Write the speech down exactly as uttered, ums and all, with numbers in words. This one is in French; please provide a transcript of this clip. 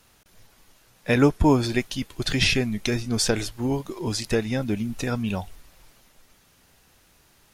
Elle oppose l'équipe autrichienne du Casino Salzbourg aux Italiens de l'Inter Milan.